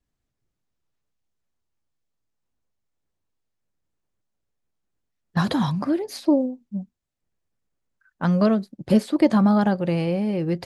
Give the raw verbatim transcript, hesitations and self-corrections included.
나도 안 그랬어. 안 그러, 뱃속에 담아가라 그래. 왜